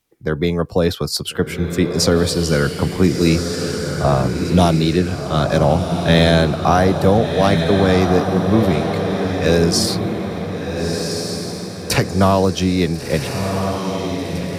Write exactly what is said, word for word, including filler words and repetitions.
They're being replaced with subscription fee services that are completely um, non-needed uh, at all. And I don't like the way that we're moving as technology and, and